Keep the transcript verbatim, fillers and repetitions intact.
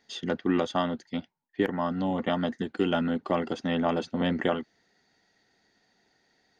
Sile tulla saanudki. Firma on noor ja ametlik õllemüük algas neil alles novembri alg.